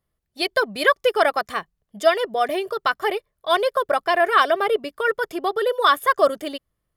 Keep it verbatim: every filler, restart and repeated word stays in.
ୟେ ତ ବିରକ୍ତିକର କଥା! ଜଣେ ବଢ଼େଇଙ୍କ ପାଖରେ ଅନେକ ପ୍ରକାରର ଆଲମାରୀ ବିକଳ୍ପ ଥିବ ବୋଲି ମୁଁ ଆଶା କରୁଥିଲି।